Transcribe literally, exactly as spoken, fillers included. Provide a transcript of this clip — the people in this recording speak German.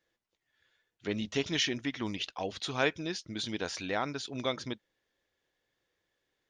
Wenn die technische Entwicklung nicht aufzuhalten ist, müssen wir das Lernen des Umgangs mit